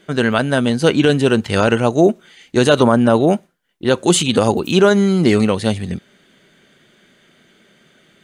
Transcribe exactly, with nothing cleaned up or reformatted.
사람들을 만나면서 이런저런 대화를 하고 여자도 만나고 여자 꼬시기도 하고 이런 내용이라고 생각하시면 됩니다.